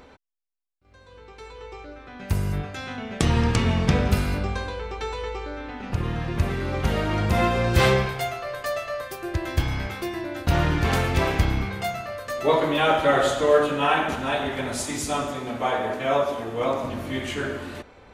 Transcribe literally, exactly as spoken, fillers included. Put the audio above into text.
Welcome you out to our store tonight. Tonight you're going to see something about your health, your wealth, and your future.